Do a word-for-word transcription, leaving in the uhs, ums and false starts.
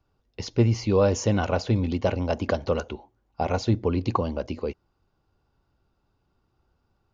Espedizioa ez zen arrazoi militarrengatik antolatu, arrazoi politikoengatik baizik.